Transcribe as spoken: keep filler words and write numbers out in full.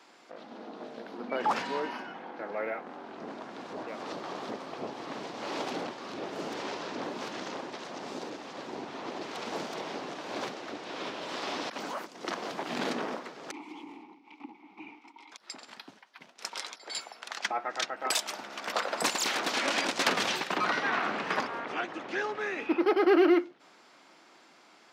Next to the base, boys. Don't load out. Yeah. Back, back, back, back, back. Trying to kill me!